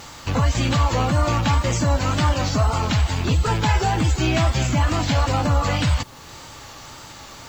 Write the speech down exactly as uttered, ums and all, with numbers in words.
Poi si muovono, quante sono non lo so, i protagonisti oggi siamo solo noi.